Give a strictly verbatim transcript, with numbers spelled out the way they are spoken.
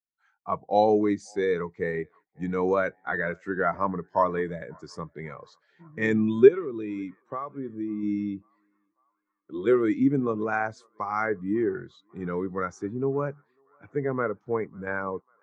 I've always said, okay, you know what? I got to figure out how I'm going to parlay that into something else. Mm-hmm. And literally, probably the, literally even the last five years, you know, when I said, you know what? I think I'm at a point now